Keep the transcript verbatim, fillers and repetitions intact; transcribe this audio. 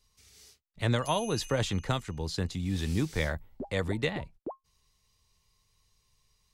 And they're always fresh and comfortable since you use a new pair every day.